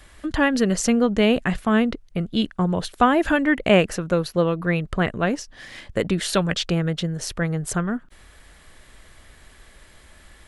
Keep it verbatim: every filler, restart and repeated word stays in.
Sometimes in a single day, I find and eat almost five hundred eggs of those little green plant lice that do so much damage in the spring and summer.